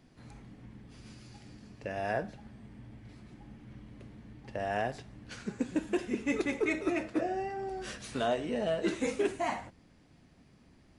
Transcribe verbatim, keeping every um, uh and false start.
Dad? Dad? Not yet.